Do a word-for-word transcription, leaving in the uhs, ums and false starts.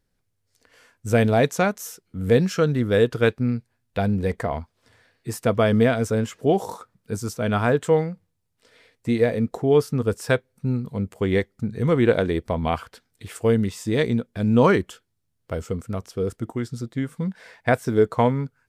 Sein Leitsatz, wenn schon die Welt retten, dann lecker, ist dabei mehr als ein Spruch, es ist eine Haltung, die er in Kursen, Rezepten und Projekten immer wieder erlebbar macht. Ich freue mich sehr, ihn erneut bei fünf nach zwölf begrüßen zu dürfen. Herzlich willkommen,